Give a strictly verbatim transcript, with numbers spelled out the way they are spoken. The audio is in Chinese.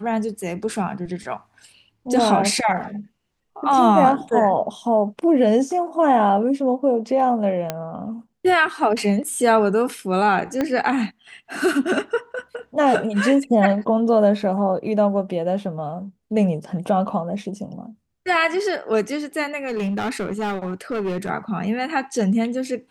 不然就贼不爽，就这种，就好哇塞，事儿。这听起来哦，对。好好不人性化呀！为什么会有这样的人啊？对啊，好神奇啊，我都服了。就是哎，那你之前工作的时候遇到过别的什么令你很抓狂的事情吗？对啊，就是我就是在那个领导手下，我特别抓狂，因为他整天就是